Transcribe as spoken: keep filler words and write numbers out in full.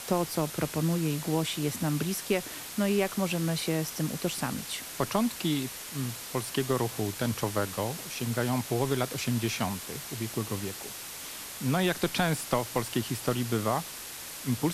to, co proponuje i głosi, jest nam bliskie, no i jak możemy się z tym utożsamić. Początki polskiego ruchu tęczowego sięgają połowy lat osiemdziesiątych ubiegłego wieku. No i jak to często w polskiej historii bywa, impuls